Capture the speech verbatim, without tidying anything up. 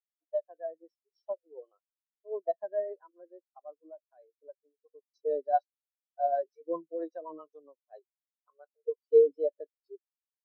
দেখা যায় যে সুস্বাদুও না। তো দেখা যায় আমরা যে খাবারগুলা খাই এগুলা কিন্তু হচ্ছে জাস্ট জীবন পরিচালনার জন্য খাই। আমরা কিন্তু খেয়ে যে একটা তৃপ্তি